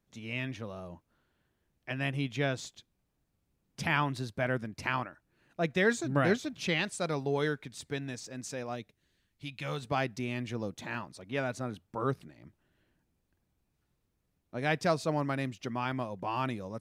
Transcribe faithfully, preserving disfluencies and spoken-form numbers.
D'Angelo, and then he just Towns is better than Towner. Like there's a right. there's a chance that a lawyer could spin this and say like he goes by D'Angelo Towns. Like yeah, that's not his birth name. Like I tell someone my name's Jemima O'Boniel.